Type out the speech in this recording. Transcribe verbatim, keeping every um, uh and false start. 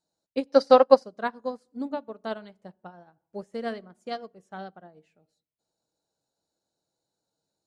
Estos orcos o trasgos nunca portaron esta espada, pues era demasiado pesada para ellos.